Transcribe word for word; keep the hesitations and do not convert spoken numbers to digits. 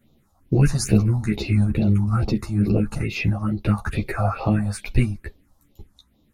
What is the longitude and latitude location of Antarctica's highest peak?